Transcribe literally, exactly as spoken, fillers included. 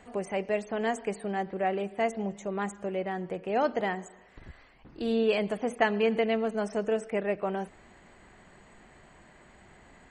pues hay personas que su naturaleza es mucho más tolerante que otras. Y entonces también tenemos nosotros que reconocer